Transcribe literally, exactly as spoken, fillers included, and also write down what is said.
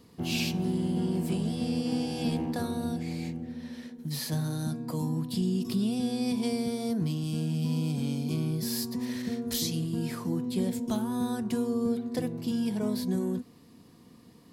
V zákoutí knihy míst, příchutě vpádu trpký hroznou.